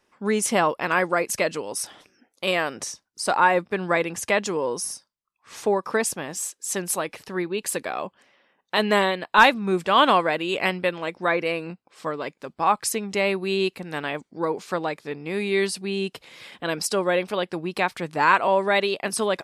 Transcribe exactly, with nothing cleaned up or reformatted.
retail and I write schedules. And so I've been writing schedules for Christmas since like three weeks ago. And then I've moved on already and been like writing for like the Boxing Day week. And then I wrote for like the New Year's week. And I'm still writing for like the week after that already. And so like